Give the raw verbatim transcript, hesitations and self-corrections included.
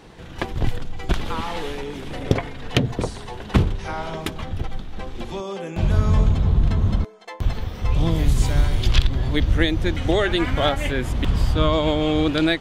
We printed boarding passes, so the next